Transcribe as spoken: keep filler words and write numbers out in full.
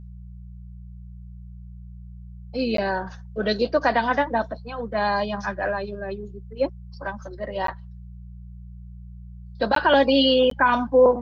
Iya, udah gitu kadang-kadang dapetnya udah yang agak layu-layu gitu ya, kurang seger ya. Coba kalau di kampung